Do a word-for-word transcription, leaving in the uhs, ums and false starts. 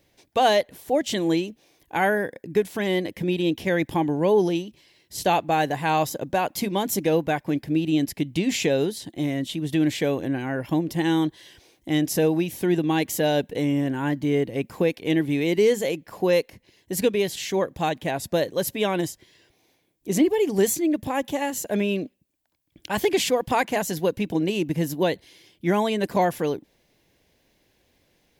But fortunately, our good friend, comedian Carrie Pomeroli, stopped by the house about two months ago, back when comedians could do shows, and she was doing a show in our hometown. And so we threw the mics up, and I did a quick interview. It is a quick, this is going to be a short podcast, but let's be honest. Is anybody listening to podcasts? I mean, I think a short podcast is what people need, because what, you're only in the car for